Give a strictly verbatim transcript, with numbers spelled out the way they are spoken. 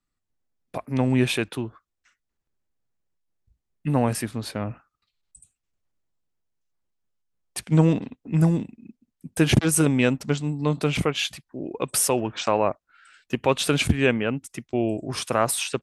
Pá, não ias ser tu. Não é assim que funciona. Tipo, não, não transferes a mente, mas não, não transferes tipo a pessoa que está lá. Tipo, podes transferir a mente, tipo, os traços da